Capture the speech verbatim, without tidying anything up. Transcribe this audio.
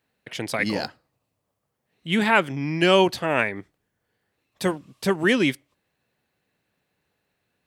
action cycle. Yeah. You have no time to to really